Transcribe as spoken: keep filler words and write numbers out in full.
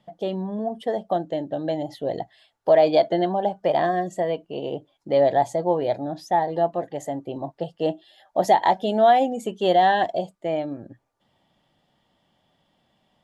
Aquí hay mucho descontento en Venezuela. Por allá tenemos la esperanza de que de verdad ese gobierno salga porque sentimos que es que, o sea, aquí no hay ni siquiera este